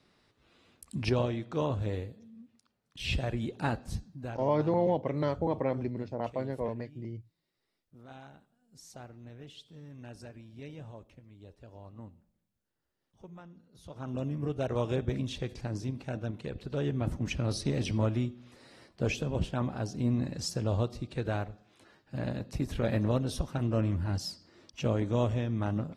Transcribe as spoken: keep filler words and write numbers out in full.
jayagah syariat dan oh itu aku nggak pernah aku nggak pernah beli menu sarapannya kalau McD و سرنوشت نظریه حاکمیت قانون. خب من سخنرانیم رو در واقع به این شکل تنظیم کردم که ابتدای مفهوم شناسی اجمالی داشته باشم از این اصطلاحاتی که در تیتر و عنوان سخنرانیم هست: جایگاه من...